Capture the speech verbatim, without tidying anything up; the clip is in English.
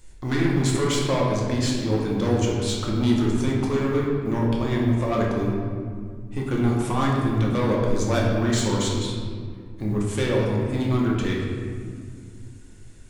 A man whose first thought is bestial indulgence could neither think clearly nor plan methodically. He could not find and develop his latent resources, and would fail in any undertaking.